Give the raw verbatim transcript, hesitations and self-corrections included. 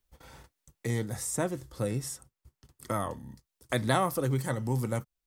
In seventh place, um, and now I feel like we're kind of moving up